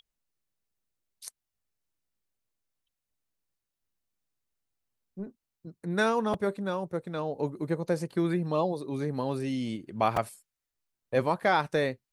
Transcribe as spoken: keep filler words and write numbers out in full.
N- Não, não, pior que não, pior que não. O, o que acontece é que os irmãos, os irmãos e barra. É uma carta, é.